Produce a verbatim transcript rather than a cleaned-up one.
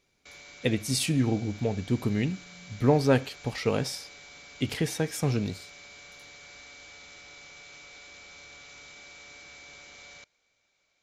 Elle est issue du regroupement des deux communes, Blanzac-Porcheresse et Cressac-Saint-Genis.